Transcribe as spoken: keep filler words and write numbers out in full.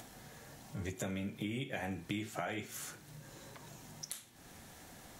vitamin E and B five.